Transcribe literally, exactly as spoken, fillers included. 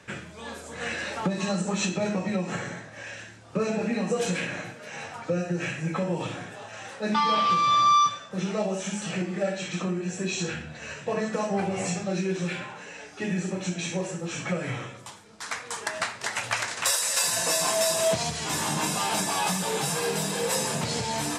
Będzie nas właśnie B M Babylon. B M Babylon zawsze będę dedykował emigrantów. Może dla was wszystkich emigranci, gdziekolwiek jesteście. Pamiętamy o was i mam nadzieję, że kiedyś zobaczymy się własne w naszym kraju.